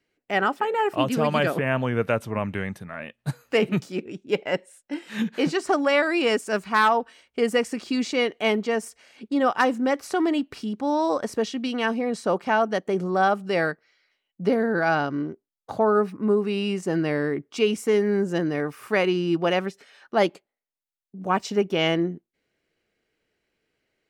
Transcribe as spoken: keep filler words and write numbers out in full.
And I'll find out if you I'll do. I'll tell my don't. family that that's what I'm doing tonight. Thank you. Yes. It's just hilarious of how his execution and just, you know, I've met so many people, especially being out here in SoCal, that they love their, their um, horror movies and their Jasons and their Freddy, whatever. Like, watch it again.